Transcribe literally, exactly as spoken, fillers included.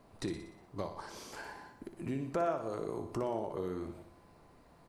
Bon, d'une part, euh, au plan euh,